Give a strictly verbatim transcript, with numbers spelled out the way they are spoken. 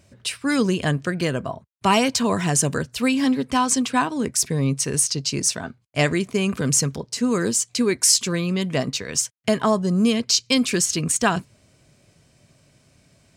Truly unforgettable. Viator has over three hundred thousand travel experiences to choose from. Everything from simple tours to extreme adventures and all the niche, interesting stuff